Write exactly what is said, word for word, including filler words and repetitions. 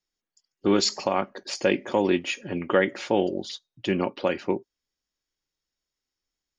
Lewis-Clark State College and Great Falls do not play football.